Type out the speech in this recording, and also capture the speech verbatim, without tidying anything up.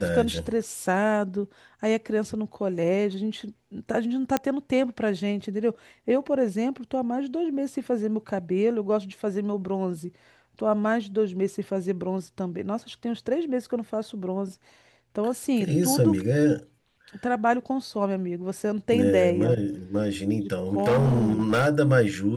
ficando Verdade. estressado, aí a criança no colégio, a gente, tá- a gente não tá tendo tempo pra gente, entendeu? Eu, por exemplo, tô há mais de dois meses sem fazer meu cabelo, eu gosto de fazer meu bronze. Tô há mais de dois meses sem fazer bronze também. Nossa, acho que tem uns três meses que eu não faço bronze. Então, Que assim, isso, tudo amiga? É, o trabalho consome, amigo. Você não tem é, ima- ideia imagina de então. Então, como. nada mais justo